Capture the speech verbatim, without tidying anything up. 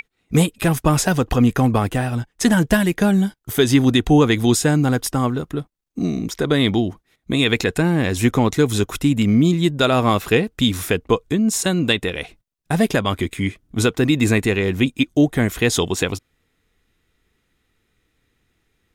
Mais quand vous pensez à votre premier compte bancaire, tu sais, dans le temps à l'école, là, vous faisiez vos dépôts avec vos scènes dans la petite enveloppe. Là. Hum, c'était bien beau. Mais avec le temps, ce vieux compte-là vous a coûté des milliers de dollars en frais, puis vous ne faites pas une scène d'intérêt. Avec la Banque Q, vous obtenez des intérêts élevés et aucun frais sur vos services.